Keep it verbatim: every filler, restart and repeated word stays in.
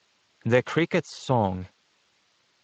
The cricket's song.